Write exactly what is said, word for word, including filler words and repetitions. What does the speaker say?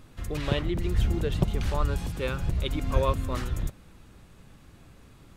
Und mein Lieblingsschuh, der steht hier vorne, das ist der Eddie Power von